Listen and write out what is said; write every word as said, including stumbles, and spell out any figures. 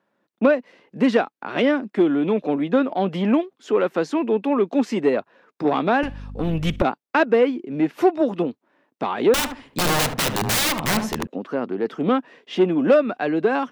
Ouais, déjà, rien que le nom qu'on lui donne en dit long sur la façon dont on le considère. Pour un mâle, on ne dit pas abeille, mais faux-bourdon. Par ailleurs, il n'a pas de dard, hein, c'est le contraire de l'être humain. Chez nous, l'homme a le dard